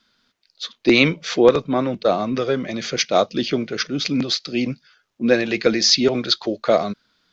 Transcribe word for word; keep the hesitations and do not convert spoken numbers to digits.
Zudem fordert man unter anderem eine Verstaatlichung der Schlüsselindustrien und eine Legalisierung des Coca an.